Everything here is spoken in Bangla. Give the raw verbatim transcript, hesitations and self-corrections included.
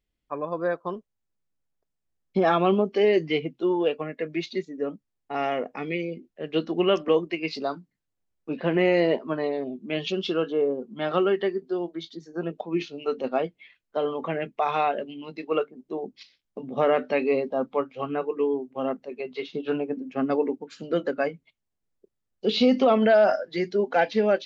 ভালো হবে এখন। হ্যাঁ, আমার মতে যেহেতু এখন একটা বৃষ্টি সিজন, আর আমি যতগুলো ব্লগ দেখেছিলাম ওইখানে মানে মেনশন ছিল যে মেঘালয়টা কিন্তু বৃষ্টি সিজনে খুবই সুন্দর দেখায়। কারণ ওখানে পাহাড় এবং নদীগুলো কিন্তু ভরাট থাকে, তারপর ঝর্ণাগুলো ভরাট থাকে, যে সেই জন্য কিন্তু ঝর্ণাগুলো খুব সুন্দর দেখায়। তো সেহেতু আমরা যেহেতু কাছেও আছি